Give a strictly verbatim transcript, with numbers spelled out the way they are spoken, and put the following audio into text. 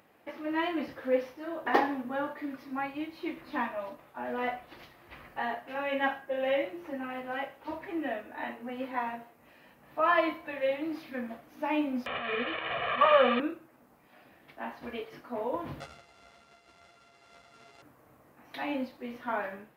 My name is Crystal and welcome to my YouTube channel. I like uh, blowing up balloons and I like popping them, and we have five balloons from Sainsbury's Home, that's what it's called, Sainsbury's Home.